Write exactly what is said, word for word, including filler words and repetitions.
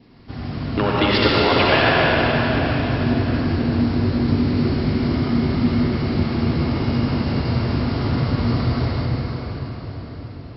Northeast of the launch pad.